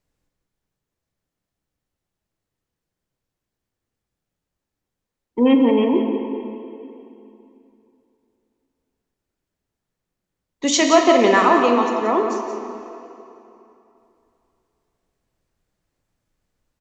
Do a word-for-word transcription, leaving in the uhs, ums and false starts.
Uhum. Tu chegou a terminar o Game of Thrones?